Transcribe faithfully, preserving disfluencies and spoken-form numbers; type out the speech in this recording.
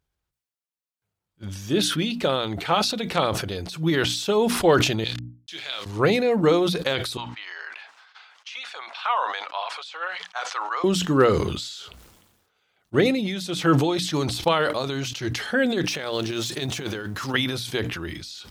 This week on Casa de Confidence, we are so fortunate to have Raina Rose Exelbeard, Chief Empowerment Officer at the Rose Grows. Raina uses her voice to inspire others to turn their challenges into their greatest victories.